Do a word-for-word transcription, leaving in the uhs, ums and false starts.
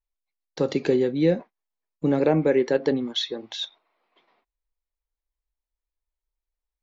Tot i que hi havia una gran varietat d'animacions.